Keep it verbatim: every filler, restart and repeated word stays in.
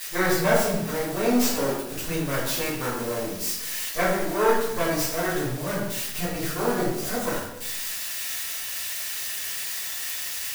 There is nothing but a wainscot between my chamber walls. Every word that is uttered in one can be heard in the other.